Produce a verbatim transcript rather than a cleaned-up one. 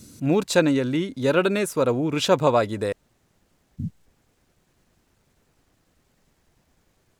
ಮೂರ್ಛನೆಯಲ್ಲಿ ಎರಡನೇ ಸ್ವರವು ಋಷಭವಾಗಿದೆ.